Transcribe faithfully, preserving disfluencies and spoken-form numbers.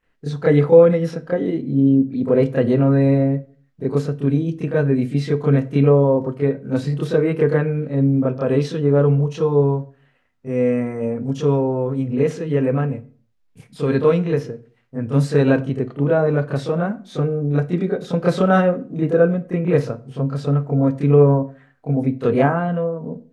esos callejones y esas calles, y, y por ahí está lleno de, de cosas turísticas, de edificios con estilo, porque no sé si tú sabías que acá en, en Valparaíso llegaron muchos eh, muchos ingleses y alemanes, sobre todo ingleses. Entonces la arquitectura de las casonas son las típicas, son casonas literalmente inglesas, son casonas como estilo como victoriano,